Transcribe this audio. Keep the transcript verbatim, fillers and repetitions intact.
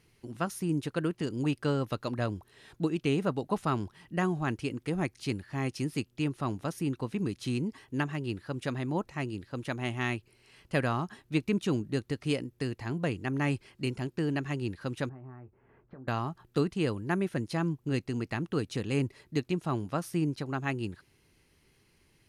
vaccine cho các đối tượng nguy cơ và cộng đồng, Bộ Y tế và Bộ Quốc phòng đang hoàn thiện kế hoạch triển khai chiến dịch tiêm phòng vaccine covid mười chín năm hai nghìn không trăm hai mươi mốt đến hai nghìn không trăm hai mươi hai. Theo đó, việc tiêm chủng được thực hiện từ tháng bảy năm nay đến tháng tư năm hai nghìn không trăm hai mươi hai. Trong đó, tối thiểu năm mươi phần trăm người từ mười tám tuổi trở lên được tiêm phòng vaccine trong năm hai nghìn không trăm hai mươi hai.